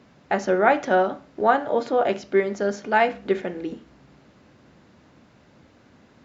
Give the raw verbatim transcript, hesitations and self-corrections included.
As a writer, one also experiences life differently.